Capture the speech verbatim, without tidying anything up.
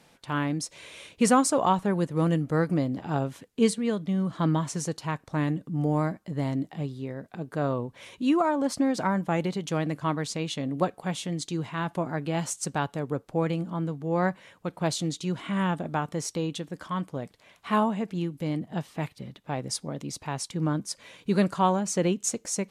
Times. He's also author with Ronan Bergman of Israel Knew Hamas's Attack Plan More Than a Year Ago. You, our listeners, are invited to join the conversation. What questions do you have for our guests about their reporting on the war? What questions do you have about the stage of the conflict? How have you been affected by this war these past two months? You can call us at eight six six,